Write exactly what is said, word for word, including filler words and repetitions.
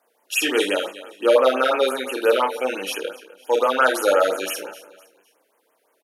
چی بگم؟ یادم نندازین که دلم خون میشه. خدا نگذره ازشون.